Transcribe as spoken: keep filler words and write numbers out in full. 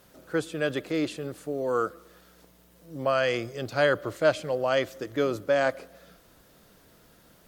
Christian education for my entire professional life that goes back